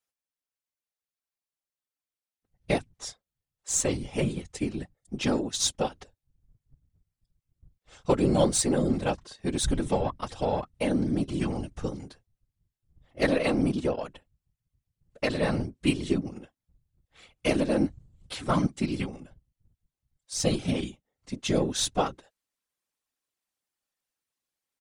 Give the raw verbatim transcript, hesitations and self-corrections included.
ett. Säg hej till Joe Spud. Har du någonsin undrat hur det skulle vara att ha en miljon pund? Eller en miljard? Eller en biljon? Eller en kvantiljon? Säg hej till Joe Spud.